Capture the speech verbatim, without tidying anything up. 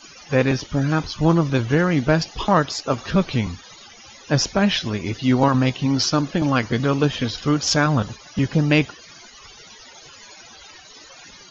That is perhaps one of the very best parts of cooking. Especially if you are making something like a delicious fruit salad, you can make